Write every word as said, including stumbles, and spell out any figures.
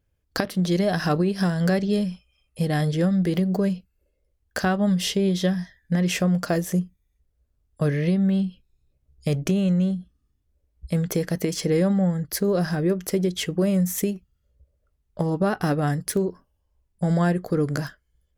katugire aha bw'ihanga rye erangi y'omubiri gwe kaaba omushaija narishi omukazi orurimi ediini emiteekateekere y'omuntu aha by'obutegyeki bw'ensi oba abantu omu arikuruga.